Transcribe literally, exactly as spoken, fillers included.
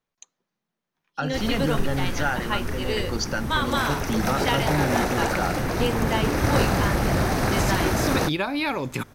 Al fine di organizzare e mantenere costantemente attiva la comunità locale. イラン野郎って